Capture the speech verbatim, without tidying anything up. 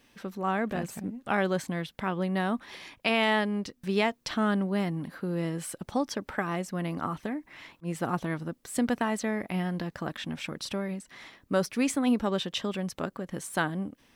of LARB, as right. our listeners probably know, and Viet Thanh Nguyen, who is a Pulitzer Prize-winning author. He's the author of The Sympathizer and a collection of short stories. Most recently, he published a children's book with his son.